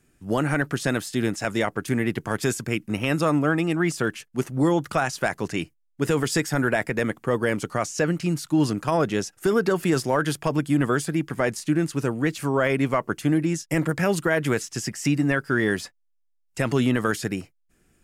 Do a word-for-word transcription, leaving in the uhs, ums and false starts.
one hundred percent of students have the opportunity to participate in hands-on learning and research with world-class faculty. With over six hundred academic programs across seventeen schools and colleges, Philadelphia's largest public university provides students with a rich variety of opportunities and propels graduates to succeed in their careers. Temple University.